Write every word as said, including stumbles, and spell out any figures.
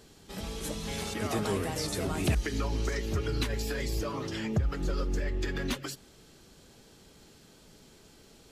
Still be